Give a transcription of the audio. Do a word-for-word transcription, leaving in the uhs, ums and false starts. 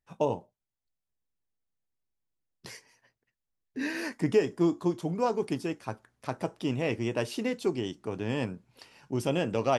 어, 그게 그, 그 종로하고 굉장히 가, 가깝긴 해. 그게 다 시내 쪽에 있거든. 우선은 너가